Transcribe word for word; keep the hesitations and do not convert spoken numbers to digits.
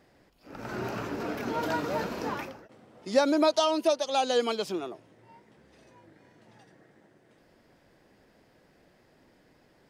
የሚመጣውን ሰው ጠቅላላ ይመለስልን ነው